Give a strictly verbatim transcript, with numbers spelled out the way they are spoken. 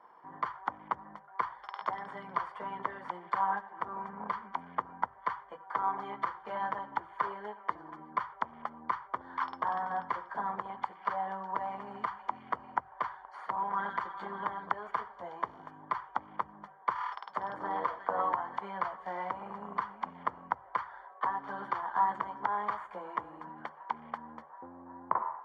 Dancing with strangers in dark rooms. They come here together to feel it too. I love to come here to get away. So much to do and bills to pay. Just let it go, I feel it fade. I close my eyes, make my escape.